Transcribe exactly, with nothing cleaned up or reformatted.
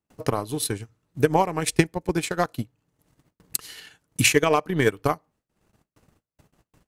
atraso, ou seja, demora mais tempo para poder chegar aqui. E chega lá primeiro, tá?